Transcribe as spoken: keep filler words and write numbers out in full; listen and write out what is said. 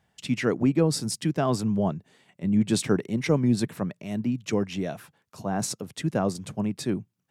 teacher at WeGo since two thousand one, and you just heard intro music from Andy Georgiev, class of two thousand twenty-two.